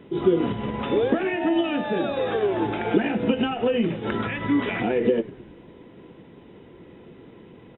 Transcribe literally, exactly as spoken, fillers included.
Brian from Lewiston. Last but not least.